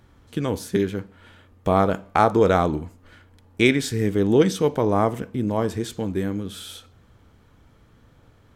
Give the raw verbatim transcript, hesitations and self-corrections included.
que não seja para adorá-lo. Ele se revelou em sua palavra e nós respondemos